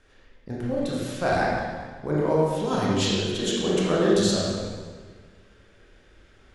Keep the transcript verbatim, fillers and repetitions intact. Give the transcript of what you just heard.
In point of fact, when you're flying, you're just going to run into something.